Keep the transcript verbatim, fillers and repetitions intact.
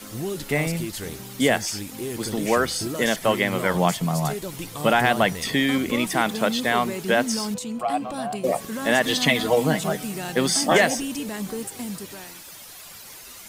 game, yes, was the worst N F L game I've ever watched in my life. But I had like two anytime touchdown bets, and that just changed the whole thing. Like, it was, yes.